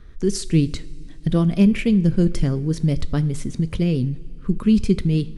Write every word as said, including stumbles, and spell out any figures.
the street, and on entering the hotel was met by Missus McLean, who greeted me